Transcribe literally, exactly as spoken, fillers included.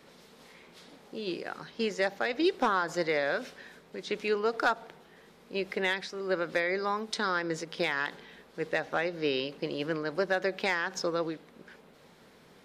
Yeah, he's F I V positive, which if you look up, you can actually live a very long time as a cat with F I V. You can even live with other cats, although we